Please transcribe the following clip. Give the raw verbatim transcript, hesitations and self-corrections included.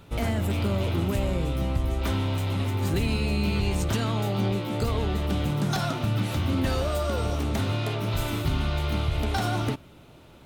Ever go away? Please don't go. Oh, no.